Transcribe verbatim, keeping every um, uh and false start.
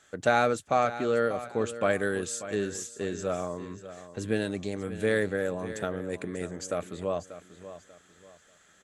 Tab is popular. Of course, Biter is is is um has been in the game a very very long time and make amazing stuff as well.